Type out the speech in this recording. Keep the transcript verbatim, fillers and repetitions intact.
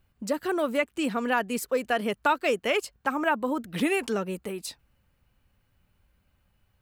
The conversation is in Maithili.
जखन ओ व्यक्ति हमरा दिस ओहि तरहेँ तकैत अछि तऽ हमरा बहुत घृणित लगैत अछि।